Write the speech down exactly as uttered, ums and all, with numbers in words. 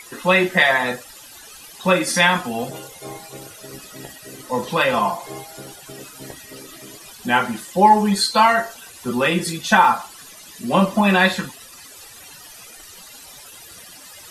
the playpad play sample or play all. Now before we start the lazy chop, one point I should